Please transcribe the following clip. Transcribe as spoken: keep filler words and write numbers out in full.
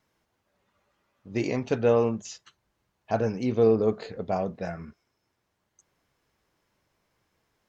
The infidels had an evil look about them.